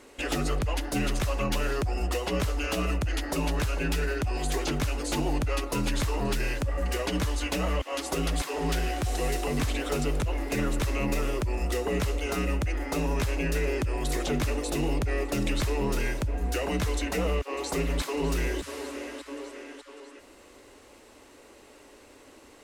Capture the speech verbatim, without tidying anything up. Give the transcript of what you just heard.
Не хотят по мне, устала моего. Говорят мне о любви, но я не верю. Строчат мне в инсту для таких историй. Я выбрал тебя, оставим истории. Твои подружки хотят по мне, устала моего. Говорят мне о любви, но я не верю. Строчат мне в инсту для таких историй. Я выбрал тебя, оставим истории.